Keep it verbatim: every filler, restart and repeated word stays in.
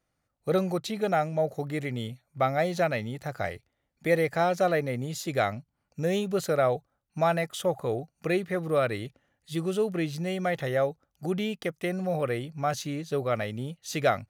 रोंग'थिगोनां मावख'गिरिनि बाङाइ जानायनि थाखाय बेरेखा जालायनायनि सिगां नै बोसोराव मानेकश'खौ ब्रै फेब्रुआरि जिगुजौ ब्रैजिनै मायथाइयाव गुदि केप्तेइन महरै मासि जौगानायनि सिगां